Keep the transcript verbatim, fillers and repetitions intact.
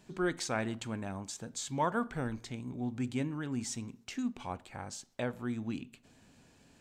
Super excited to announce that Smarter Parenting will begin releasing two podcasts every week.